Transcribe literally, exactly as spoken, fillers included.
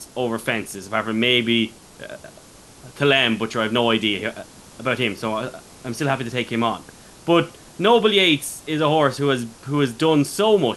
over fences, apart from maybe uh, Kalem, but I have no idea about him, so I, I'm still happy to take him on. But Noble Yates is a horse who has who has done so much